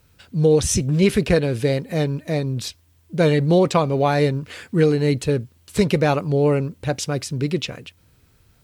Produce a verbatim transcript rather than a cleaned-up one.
more significant event and, and they need more time away and really need to think about it more and perhaps make some bigger change.